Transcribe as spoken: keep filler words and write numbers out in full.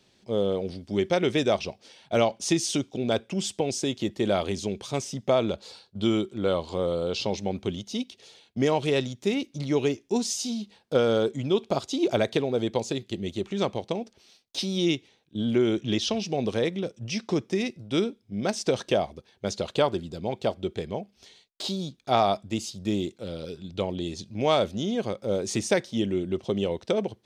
Euh, on, vous ne pouvez pas lever d'argent. Alors, c'est ce qu'on a tous pensé qui était la raison principale de leur euh, changement de politique. Mais en réalité, il y aurait aussi euh, une autre partie à laquelle on avait pensé, mais qui est plus importante, qui est le, les changements de règles du côté de Mastercard. Mastercard, évidemment, carte de paiement, qui a décidé euh, dans les mois à venir, euh, c'est ça qui est le, le premier octobre,